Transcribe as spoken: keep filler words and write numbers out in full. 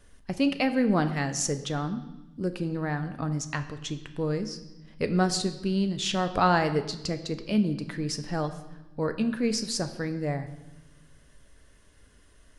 "I think everyone has," said John, looking around on his apple-cheeked boys. It must have been a sharp eye that detected any decrease of health or increase of suffering there.